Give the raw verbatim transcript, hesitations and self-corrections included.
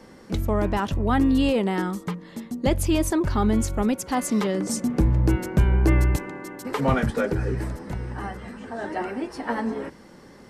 for about one year now. Let's hear some comments from its passengers. My name's David Heath. Uh, hello David. Um,